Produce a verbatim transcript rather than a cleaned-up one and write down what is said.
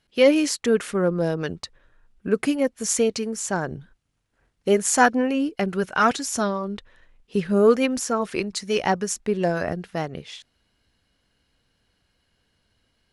Here he stood for a moment, looking at the setting sun. Then suddenly, and without a sound, he hurled himself into the abyss below and vanished.